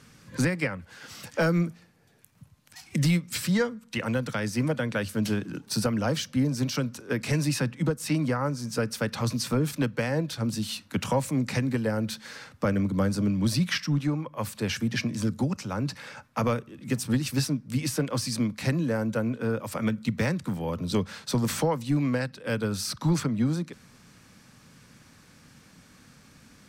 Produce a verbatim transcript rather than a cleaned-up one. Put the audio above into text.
Sehr gern. Ähm, die vier, die anderen drei sehen wir dann gleich, wenn sie zusammen live spielen, sind schon, äh, kennen sich seit über zehn Jahren, sind seit zweitausendzwölf eine Band, haben sich getroffen, kennengelernt bei einem gemeinsamen Musikstudium auf der schwedischen Insel Gotland. Aber jetzt will ich wissen, wie ist denn aus diesem Kennenlernen dann äh, auf einmal die Band geworden? So, so the four of you met at a school for music.